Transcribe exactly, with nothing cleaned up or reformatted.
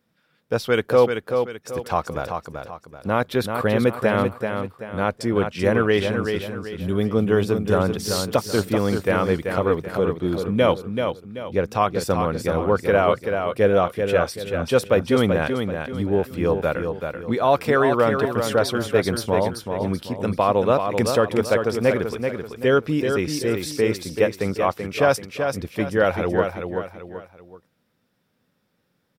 Best way to cope, way to cope is to talk about it. Talk about it. Not just cram it down, not do what generations of New Englanders have done, just stuff their feelings down, maybe cover it with a coat of booze. No, no. You got to talk to someone. You got to work it out, get it off your chest. And just by doing that, you will feel better. We all carry around different stressors, big and small. When we keep them bottled up, it can start to affect us negatively. Therapy is a safe space to get things off your chest and to figure out how to work.